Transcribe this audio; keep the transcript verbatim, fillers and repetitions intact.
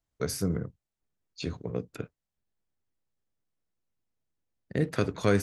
住むよ。地方だったら。え、ただ海